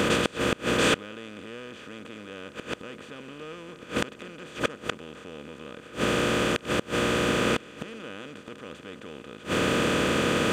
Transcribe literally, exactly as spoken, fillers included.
Dwelling here, shrinking there, like some low but indestructible form of life. Inland, the prospect alters.